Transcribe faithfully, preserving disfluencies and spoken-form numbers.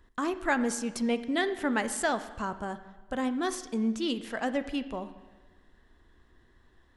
I promise you to make none for myself, Papa, but I must indeed for other people.